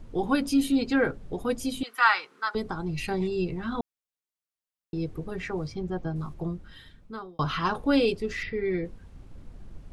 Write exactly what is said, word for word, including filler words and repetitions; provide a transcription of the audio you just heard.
我会继续，就是我会继续在那边打理生意，然后也不会是我现在的老公。那我还会就是